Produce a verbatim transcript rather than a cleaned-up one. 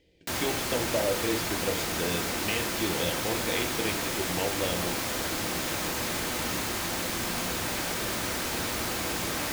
fjórtán daga greiðslufrest metið eða borga einn reikning um mánaðamót.